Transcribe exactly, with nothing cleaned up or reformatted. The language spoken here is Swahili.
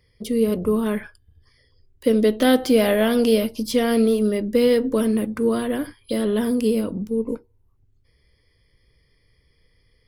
juu ya duara. Pembe tatu ya rangi ya kijani imebebwa na duara ya rangi ya buluu.